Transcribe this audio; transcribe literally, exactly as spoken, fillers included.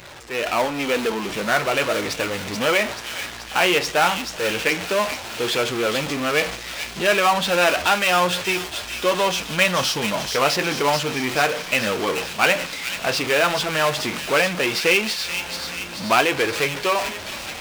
a un nivel de evolucionar, ¿vale? Para que esté el veintinueve. Ahí está, perfecto. Entonces se va a subir al veintinueve. Y ahora le vamos a dar a Meowstic todos menos uno, que va a ser el que vamos a utilizar en el huevo, ¿vale? Así que le damos a Meowstic cuarenta y seis. Vale, perfecto.